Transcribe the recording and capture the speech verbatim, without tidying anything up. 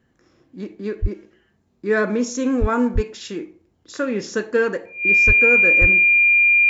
you you you you are missing one big sheep so you circle the you circle the em~